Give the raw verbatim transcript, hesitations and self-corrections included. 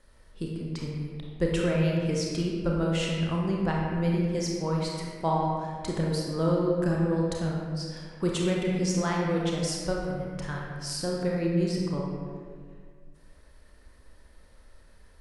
he continued, betraying his deep emotion only by permitting his voice to fall to those low guttural tones which render his language as spoken at times so very musical.